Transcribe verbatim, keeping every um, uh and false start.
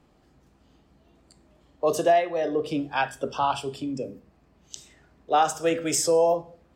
Well, today we're looking at the partial kingdom. Last week we saw